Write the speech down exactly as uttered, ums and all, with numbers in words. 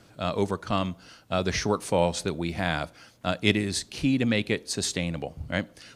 uh, overcome uh, the shortfalls that we have. Uh, it is key to make it sustainable, right?